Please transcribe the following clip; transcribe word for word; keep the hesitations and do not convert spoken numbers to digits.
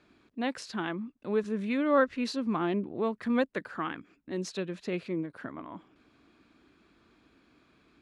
Next time, with a view to our peace of mind, we'll commit the crime instead of taking the criminal.